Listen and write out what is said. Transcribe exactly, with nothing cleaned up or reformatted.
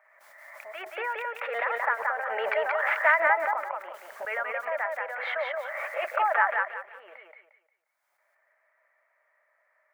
ଦ୍ୱିତୀୟ ଥିଲା ତାଙ୍କର ନିଜ ଷ୍ଟାଣ୍ଡ ଅପ୍ କମେଡି ବିଳମ୍ବିତ ରାତିର ଶୋ ଏକ ରାତି।